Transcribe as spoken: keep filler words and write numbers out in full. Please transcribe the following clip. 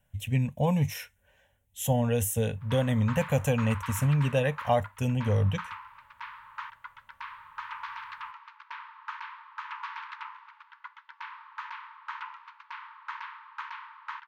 iki bin on üç sonrası döneminde Katar'ın etkisinin giderek arttığını gördük.